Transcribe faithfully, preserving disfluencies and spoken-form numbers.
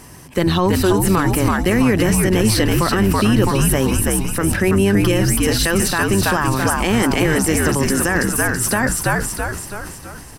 Then Whole Foods Market. They're your destination for unbeatable savings. From premium gifts to show-stopping flowers and irresistible desserts. Start, start, start, start, start.